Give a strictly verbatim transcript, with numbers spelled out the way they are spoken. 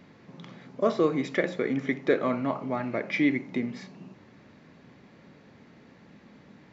Also his strikes were inflicted on not one but three victims